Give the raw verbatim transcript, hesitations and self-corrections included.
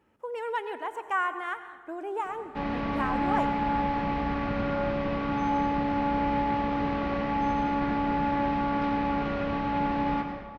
พรุ่งนี้เป็นวันหยุดราชการนะรู้หรือยังยาวด้วย